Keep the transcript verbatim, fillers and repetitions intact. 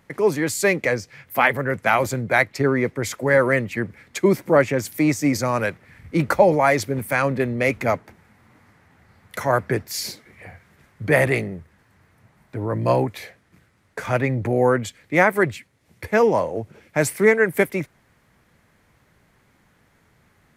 chemicals. Your sink has five hundred thousand bacteria per square inch. Your toothbrush has feces on it. E. coli has been found in makeup, carpets, bedding, the remote, cutting boards. The average pillow has three hundred fifty